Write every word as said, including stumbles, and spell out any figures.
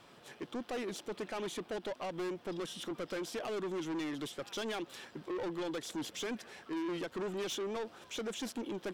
Tutaj spotykamy się po to, aby podnosić kompetencje, ale również wymieniać doświadczenia, oglądać swój sprzęt, jak również no, przede wszystkim